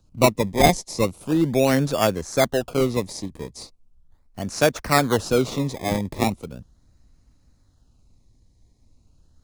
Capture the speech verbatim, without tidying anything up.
But the breasts of freeborns are the sepulchres of secrets, and such conversations are in confidence.